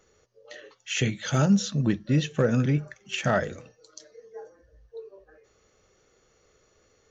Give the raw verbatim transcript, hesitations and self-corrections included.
Shake hands with this friendly child.